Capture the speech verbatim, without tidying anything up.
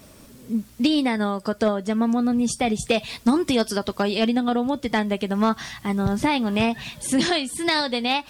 リーナのことを邪魔者にしたりして、なんてやつだとかやりながら思ってたんだけども、あの、最後ね、すごい素直でね、